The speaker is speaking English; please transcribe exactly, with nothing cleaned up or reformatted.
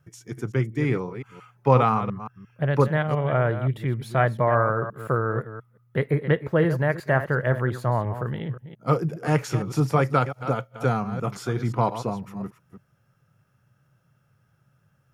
it's it's a big deal. But um, and it's but, now uh, YouTube sidebar for it, it, it plays next after every song for me. Uh, excellent. So it's like that that um that City Pop song from